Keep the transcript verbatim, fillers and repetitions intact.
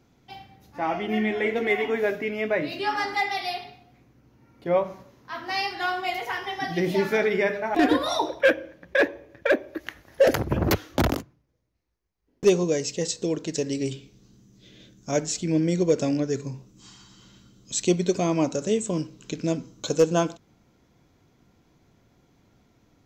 चाबी नहीं मिल रही तो मेरी कोई गलती नहीं है भाई। वीडियो बंद कर पहले। क्यों? अपना ये ब्लॉग मेरे सामने मत दिखा। दिस इज रियल ना। देखो गाइस कैसे तोड़ के चली गई। आज इसकी मम्मी को बताऊंगा। देखो उसके भी तो काम आता था ये फ़ोन। कितना खतरनाक